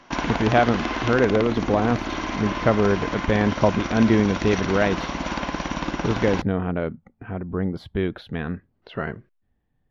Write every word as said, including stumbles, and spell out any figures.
If you haven't heard it, it was a blast. We covered a band called The Undoing of David Wright. Those guys know how to how to bring the spooks, man. That's right.